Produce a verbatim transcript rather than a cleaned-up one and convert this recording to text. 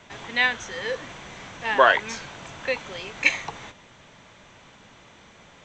pronounce it um, right quickly.